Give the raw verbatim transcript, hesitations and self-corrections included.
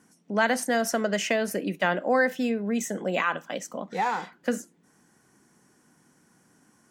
let us know some of the shows that you've done, or if you recently out of high school. Yeah. Because